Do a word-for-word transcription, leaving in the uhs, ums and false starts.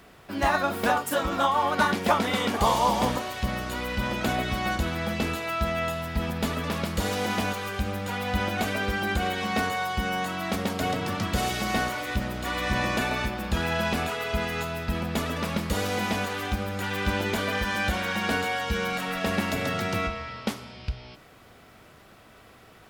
Never felt alone, I'm coming home.